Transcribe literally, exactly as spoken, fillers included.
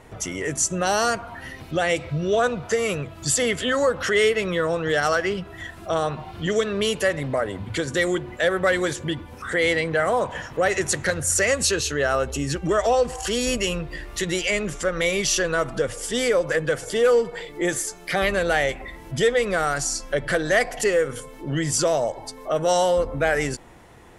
It's not like one thing. See, if you were creating your own reality, um, you wouldn't meet anybody because they would. Everybody would be creating their own, right? It's a consensus reality. We're all feeding to the information of the field, and the field is kind of like giving us a collective result of all that is